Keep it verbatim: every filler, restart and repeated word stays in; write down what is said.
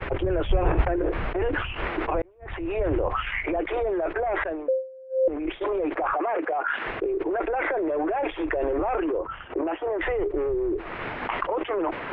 aquí en la zona de San Miguel, venía siguiendo. Y aquí en la plaza, en Virginia y Cajamarca, eh, una plaza neurálgica en el barrio. Imagínense, eh, ocho menos